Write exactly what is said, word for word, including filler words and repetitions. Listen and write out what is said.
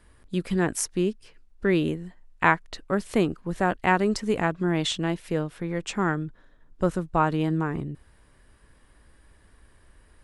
You cannot speak, breathe, act, or think without adding to the admiration I feel for your charm, both of body and mind.